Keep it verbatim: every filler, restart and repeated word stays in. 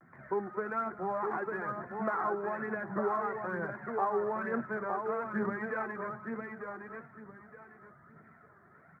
انطلاق واحد مع اول الاسواق، اول انطلاقات في ميدان نفس ميدان نفس ميدان